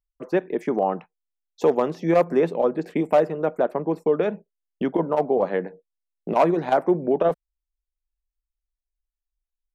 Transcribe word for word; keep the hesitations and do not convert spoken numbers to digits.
zip if you want. So once you have placed all these three files in the platform tools folder, you could now go ahead. Now you will have to boot up